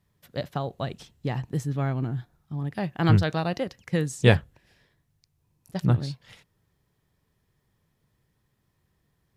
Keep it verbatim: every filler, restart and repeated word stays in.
it felt like, yeah, this is where I want to I want to go. And I'm mm. so glad I did, because yeah, definitely. Nice.